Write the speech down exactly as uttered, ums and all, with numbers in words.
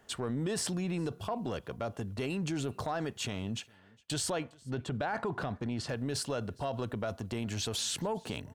We're misleading the public about the dangers of climate change, just like the tobacco companies had misled the public about the dangers of smoking.